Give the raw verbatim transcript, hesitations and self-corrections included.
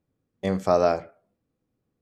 enfadar,